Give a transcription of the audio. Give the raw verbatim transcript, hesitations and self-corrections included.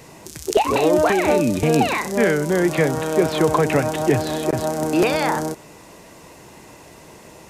Yeah, okay. Hey. Yeah. No, no, he can't. Yes, you're quite right. Yes, yes. Yeah.